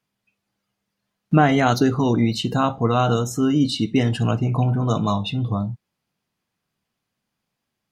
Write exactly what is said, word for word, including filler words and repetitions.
麦亚最后与其他普罗阿德斯一起变成了天空中的昴星团。